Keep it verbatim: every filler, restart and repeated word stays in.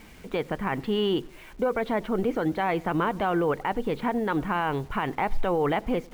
เจ็ดสถานที่โดยประชาชนที่สนใจสามารถดาวน์โหลดแอปพลิเคชันนำทางผ่าน App Store และ Play